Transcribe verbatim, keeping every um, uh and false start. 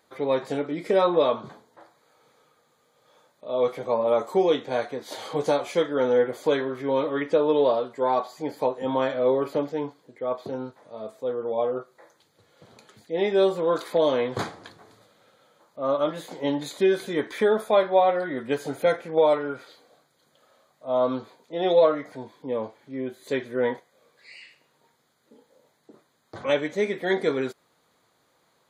electrolytes in it, but you can have um, uh, what you call it, uh, Kool-Aid packets without sugar in there to flavor if you want, or get that little uh, drops. I think it's called M I O or something. It drops in uh, flavored water. Any of those will work fine. Uh, I'm just and just do this with your purified water, your disinfected water, um, any water you can you know use to take a drink. And if you take a drink of it, it's